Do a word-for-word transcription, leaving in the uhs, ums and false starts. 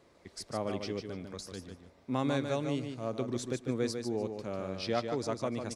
k správali k životnému prostrediu. Máme veľmi dobrú spätnú väzbu od žiakov základných a